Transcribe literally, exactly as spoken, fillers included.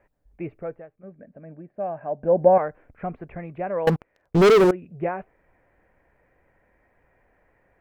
these protest movements. I mean, we saw how Bill Barr, Trump's attorney general, literally gassed